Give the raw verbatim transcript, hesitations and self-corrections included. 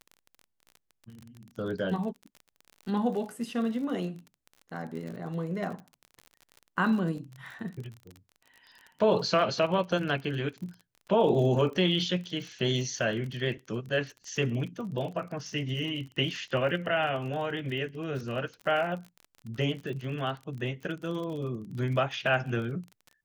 Hum, tô Uma, ligado. ro- uma robô que se chama de mãe, sabe? Ela é a mãe dela. A mãe. Pô, só, só voltando naquele último. Pô, o roteirista que fez, saiu o diretor, deve ser muito bom para conseguir ter história para uma hora e meia, duas horas, para dentro de um arco dentro do, do Embaixada, viu?